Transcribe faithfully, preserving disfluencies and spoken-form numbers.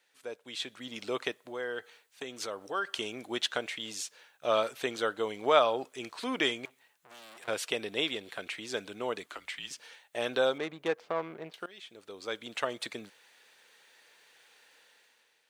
that we should really look at where things are working, which countries uh, things are going well, including uh, Scandinavian countries and the Nordic countries, and uh, maybe get some inspiration of those. I've been trying to convince